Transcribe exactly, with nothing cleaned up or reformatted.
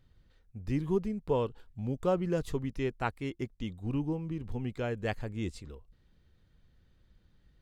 দীর্ঘদিন পর ‘মুকাবিলা’ ছবিতে তাকে একটি গুরুগম্ভীর ভূমিকায় দেখা গিয়েছিল।